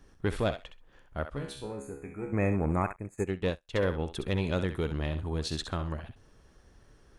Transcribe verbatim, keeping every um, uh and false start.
Reflect. Our principle is that the good man will not consider death terrible to any other good man who is his comrade.